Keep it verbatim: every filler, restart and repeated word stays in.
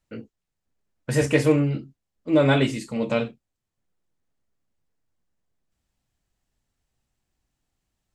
Pues es que es un, un análisis como tal.